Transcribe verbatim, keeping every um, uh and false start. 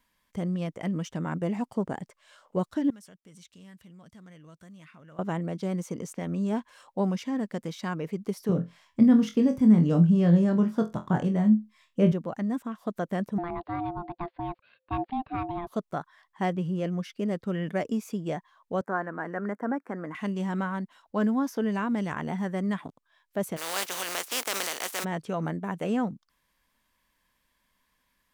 تنمية المجتمع بالعقوبات. وقال مسعود بيزشكيان في المؤتمر الوطني حول وضع المجالس الإسلامية ومشاركة الشعب في الدستور إن مشكلتنا اليوم هي غياب الخطة، قائلا يجب أن نضع خطة ثم نطالب بتفويض تنفيذ هذه الخطة. هذه هي المشكلة الرئيسية، وطالما لم نتمكن من حلها معا ونواصل العمل على هذا النحو فسنواجه المزيد من الأزمات يوما بعد يوم.